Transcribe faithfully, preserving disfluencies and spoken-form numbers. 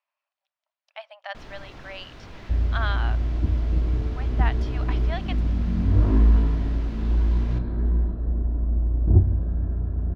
I think that's really great. Um, with that too, I feel like it's